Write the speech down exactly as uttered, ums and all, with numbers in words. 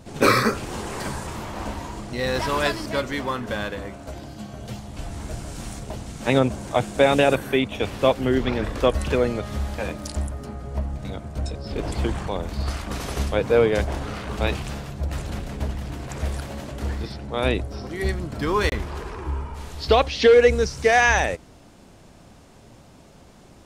Yeah, there's always got to be one bad egg. Hang on, I found out a feature. Stop moving and stop killing the... Okay. Hang on, it's, it's too close. Wait, there we go. Wait. Just wait. What are you even doing? Stop shooting this guy!